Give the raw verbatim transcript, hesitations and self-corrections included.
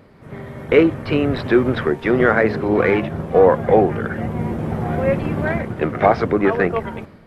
eighteen students were junior high school age or older. Where do you work? Impossible, you think?